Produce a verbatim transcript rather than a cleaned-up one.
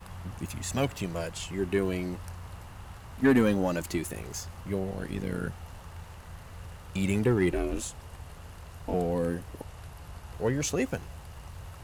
if you smoke too much, you're doing you're doing one of two things. You're either eating Doritos or or you're sleeping.